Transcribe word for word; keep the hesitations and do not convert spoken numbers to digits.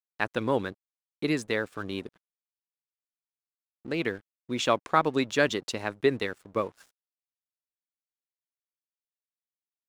At the moment, it is there for neither. Later, we shall probably judge it to have been there for both.